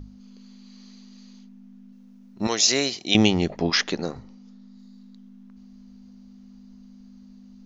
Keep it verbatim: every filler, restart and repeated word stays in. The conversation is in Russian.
музей имени пушкина